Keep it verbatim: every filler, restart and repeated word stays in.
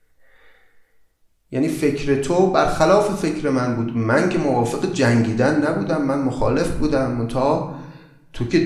یعنی فکر تو برخلاف فکر من بود. من که موافق جنگیدن نبودم، من مخالف بودم، منتها تو که